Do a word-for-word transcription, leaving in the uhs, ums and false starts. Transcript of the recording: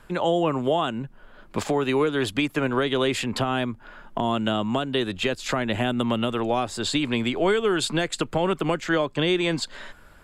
oh and one before the Oilers beat them in regulation time on uh, Monday. The Jets trying to hand them another loss this evening. The Oilers' next opponent, the Montreal Canadiens,